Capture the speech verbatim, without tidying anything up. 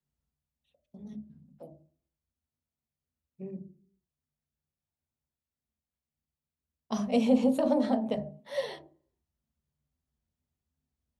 なるほど。うん。あ、ええ、そうなんだ。